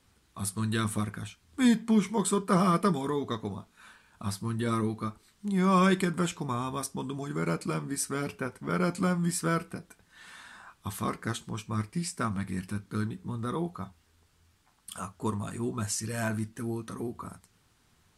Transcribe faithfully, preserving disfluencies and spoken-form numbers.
Azt mondja a farkas. Mit pusmogszott a hátam, a rókakoma? Azt mondja a róka. Jaj, kedves komám, azt mondom, hogy veretlen viszvertet, veretlen viszvertet. A farkast most már tisztán megértette, hogy mit mond a róka. Akkor már jó messzire elvitte volt a rókát.